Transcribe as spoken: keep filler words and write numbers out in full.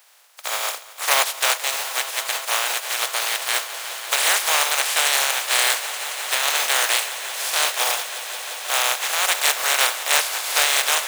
uh, cross-ducking, which you can find if you look on YouTube. But here's what I'm going to show you in a very down and dirty, simple, uh, how to get rid of, if say you don't